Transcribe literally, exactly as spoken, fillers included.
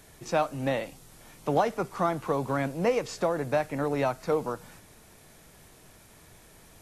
It's out in May. The Life of Crime program may have started back in early October,